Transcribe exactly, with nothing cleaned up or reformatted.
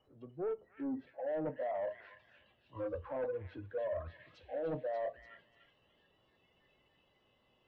The book is all about uh, the providence of God. It's all about